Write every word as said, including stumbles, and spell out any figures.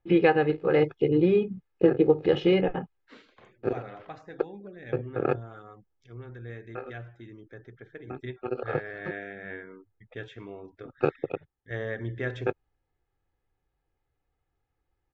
Figa, tra virgolette, lì, se ti può piacere. Guarda, la pasta e vongole è una, è uno delle- dei piatti, dei miei piatti preferiti, eh, mi piace molto. Eh, mi piace